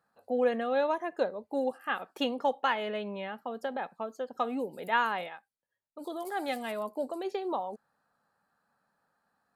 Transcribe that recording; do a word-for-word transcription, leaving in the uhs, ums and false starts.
กูเลยนะเว้ยว่าถ้าเกิดว่ากูหาทิ้งเขาไปอะไรเงี้ยเขาจะแบบเขาจะเขาอยู่ไม่ได้อะแล้วกูต้องทำยังไงวะกูก็ไม่ใช่หมอ